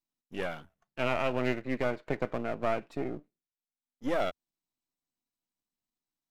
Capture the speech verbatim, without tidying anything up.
Yeah. And I, I wondered if you guys picked up on that vibe too. Yeah.